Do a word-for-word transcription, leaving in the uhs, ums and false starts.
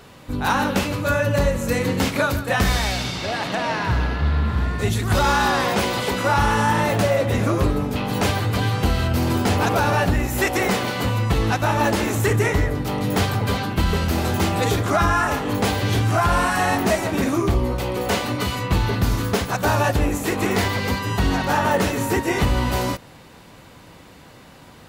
Arrive les hélicoptères et je cry, je cry, baby who? À Paradis City, à Paradis City. Et je cry, je cry, baby who? À Paradis City, à Paradis City.